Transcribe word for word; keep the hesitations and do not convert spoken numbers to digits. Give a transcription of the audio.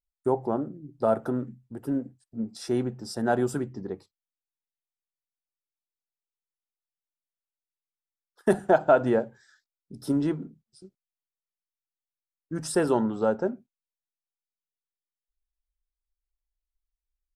Yok lan. Dark'ın bütün şeyi bitti. Senaryosu bitti direkt. Hadi ya. İkinci üç sezonlu zaten.